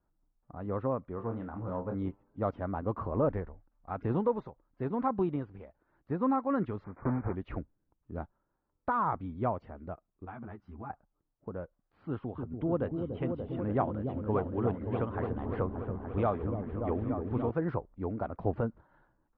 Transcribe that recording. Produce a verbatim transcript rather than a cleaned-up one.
啊，有时候比如说你男朋友问你要钱买个可乐这种啊，这种都不说，这种他不一定是骗，这种他可能就是纯粹的穷，是吧？大笔要钱的，来不来几万或者次数很多的几千几千的要的，请各位无论女生还是男生，不要犹豫，犹豫不说分手，勇敢的扣分。